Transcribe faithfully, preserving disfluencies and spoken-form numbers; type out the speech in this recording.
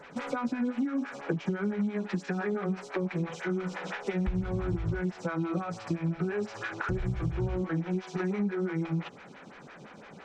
Starting with you, adrenaline you design unspoken truth. Gaining over the race, I'm lost in bliss. Cravable and he's lingering.